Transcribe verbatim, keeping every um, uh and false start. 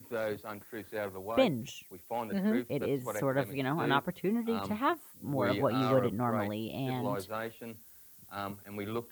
binge. Mm-hmm. It is sort of, you know, an opportunity um, to have more of what you wouldn't normally. And um, and we look